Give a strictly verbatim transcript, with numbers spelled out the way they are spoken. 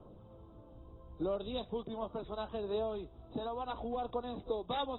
Los diez últimos personajes de hoy se lo van a jugar con esto. ¡Vamos!